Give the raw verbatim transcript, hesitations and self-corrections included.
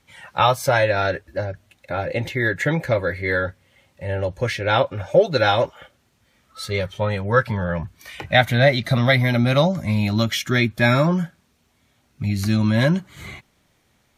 outside uh, uh, uh, interior trim cover here, and it'll push it out and hold it out, so you have plenty of working room. After that, you come right here in the middle and you look straight down. Let me zoom in.